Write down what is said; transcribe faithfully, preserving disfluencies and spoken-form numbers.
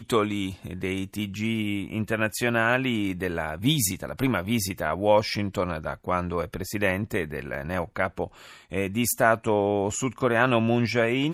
titoli dei T G internazionali della visita, la prima visita a Washington da quando è presidente, del neo capo eh, di Stato sudcoreano Moon Jae-in.